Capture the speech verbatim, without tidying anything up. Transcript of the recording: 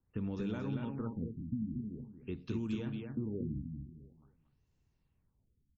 Se modelaron otras Etruria y Roma.